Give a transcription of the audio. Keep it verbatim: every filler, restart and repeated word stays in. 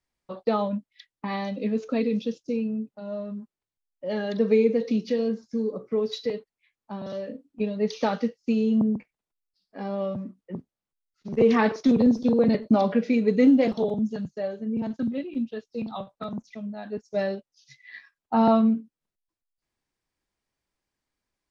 lockdown, and it was quite interesting um, uh, the way the teachers who approached it, uh, you know, they started seeing, um, they had students do an ethnography within their homes themselves, and we had some really interesting outcomes from that as well. Um,